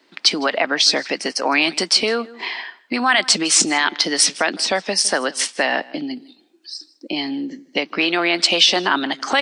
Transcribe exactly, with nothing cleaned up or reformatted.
to whatever surface it's oriented to. We want it to be snapped to this front surface, so it's the in the in the green orientation. I'm going to click.